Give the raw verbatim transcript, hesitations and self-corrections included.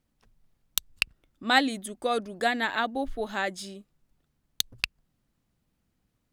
Mali dukɔ ɖu Ghana abo ƒo xa dzi.